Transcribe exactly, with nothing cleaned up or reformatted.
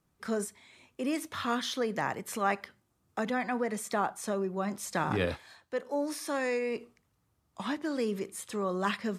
Because it is partially that. It's like, I don't know where to start, so we won't start. Yeah. But also, I believe it's through a lack of